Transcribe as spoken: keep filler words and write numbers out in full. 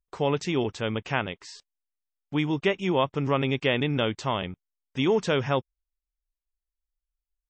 Quality Auto Mechanics. We will get you up and running again in no time. The Auto Help